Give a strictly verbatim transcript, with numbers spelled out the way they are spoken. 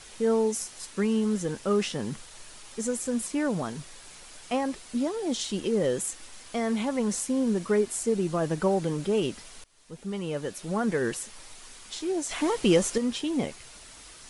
hills, streams, and ocean, is a sincere one. And young as she is, and having seen the great city by the Golden Gate, with many of its wonders, she is happiest in Chinook.